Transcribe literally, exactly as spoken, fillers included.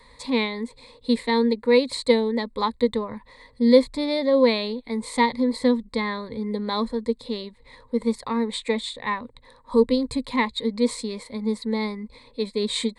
hands, he found the great stone that blocked the door, lifted it away, and sat himself down in the mouth of the cave with his arms stretched out, hoping to catch Odysseus and his men if they should